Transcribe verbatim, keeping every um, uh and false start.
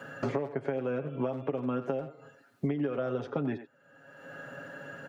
Rockefeller van prometre millorar les condicions